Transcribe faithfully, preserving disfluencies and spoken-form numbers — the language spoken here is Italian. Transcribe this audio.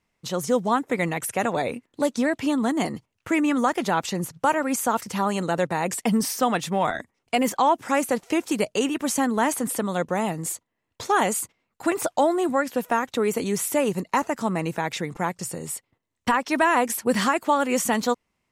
you'll want for your next getaway, like European linen, premium luggage options, buttery soft Italian leather bags, and so much more. And is all priced at fifty to eighty percent less than similar brands. Plus, Quince only works with factories that use safe and ethical manufacturing practices. Pack your bags with high-quality essentials.